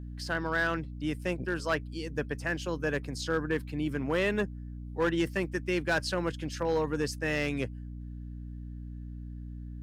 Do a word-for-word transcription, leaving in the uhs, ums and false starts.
next time around? Do you think there's like the potential that a conservative can even win? Or do you think that they've got so much control over this thing